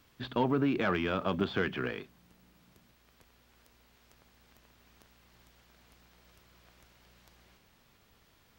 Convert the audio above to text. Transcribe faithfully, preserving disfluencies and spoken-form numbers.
over the area of the surgery.